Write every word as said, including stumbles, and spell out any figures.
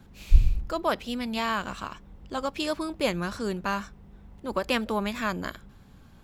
ก็บทพี่มันยากอะค่ะแล้วก็พี่ก็เพิ่งเปลี่ยนเมื่อคืนปะหนูก็เตรียมตัวไม่ทันอะ